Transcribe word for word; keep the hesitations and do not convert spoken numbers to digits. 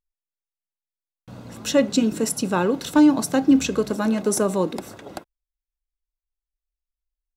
W przeddzień festiwalu trwają ostatnie przygotowania do zawodów.